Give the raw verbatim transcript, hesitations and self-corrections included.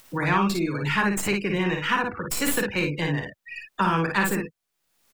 around you and how to take it in and how to participate in it um, as it